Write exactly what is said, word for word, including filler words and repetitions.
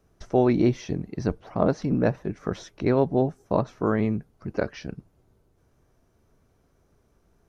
Exfoliation is a promising method for scalable phosphorene production.